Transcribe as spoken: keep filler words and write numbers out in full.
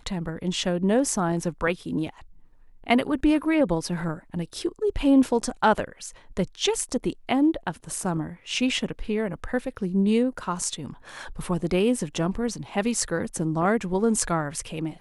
September and showed no signs of breaking yet, and it would be agreeable to her and acutely painful to others that just at the end of the summer she should appear in a perfectly new costume before the days of jumpers and heavy skirts and large woolen scarves came in.